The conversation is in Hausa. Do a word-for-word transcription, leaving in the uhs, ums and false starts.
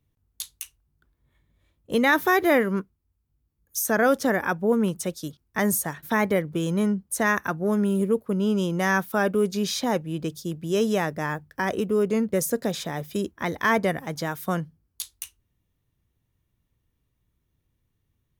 Ina fadar sarautar Abomey take? Amsa: Fadar Benin ta Abomey rukuni ne na fadoji sha biyu da ke biyayya ga ƙa'idodin da suka shafi al'adar Ajafon.